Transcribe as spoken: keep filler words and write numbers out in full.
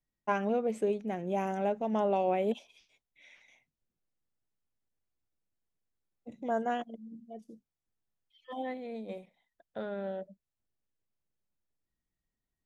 ตังค์เพื่อไปซื้อหนังยางแล้วก็มาร้อยมานั่งใช่เออ